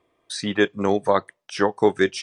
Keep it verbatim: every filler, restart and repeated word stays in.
seeded Novak Djokovic